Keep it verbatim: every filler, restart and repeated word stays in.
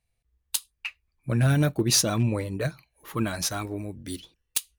Munaana kubisa mu mwenda ofuna nsanvu mu bbiri.